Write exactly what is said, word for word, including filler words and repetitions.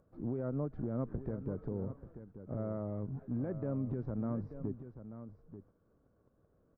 We are not, we are not perturbed at all. Uh, let them just announce the